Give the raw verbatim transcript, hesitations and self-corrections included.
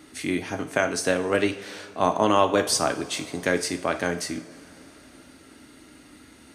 if you haven't found us there already, are on our website, which you can go to by going to